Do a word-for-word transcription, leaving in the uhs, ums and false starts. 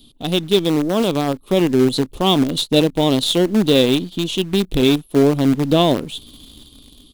I had given one of our creditors a promise that upon a certain day he should be paid four hundred dollars.